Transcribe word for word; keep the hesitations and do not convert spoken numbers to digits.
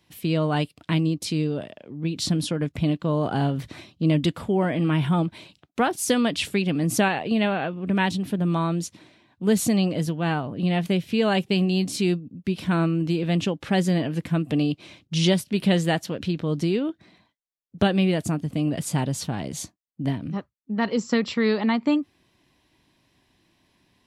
feel like I need to reach some sort of pinnacle of, you know, decor in my home. It brought so much freedom. And so, you know, I would imagine for the moms listening as well, you know, if they feel like they need to become the eventual president of the company just because that's what people do, but maybe that's not the thing that satisfies them. That, that is so true. And I think